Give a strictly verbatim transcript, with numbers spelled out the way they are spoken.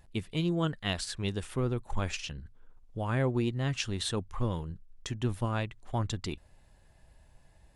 If anyone asks me the further question, why are we naturally so prone to divide quantity?